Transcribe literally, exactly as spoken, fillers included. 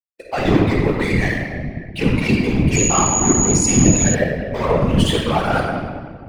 अयोग्य होते हैं, क्योंकि इनके आप में से है और मनुष्य द्वारा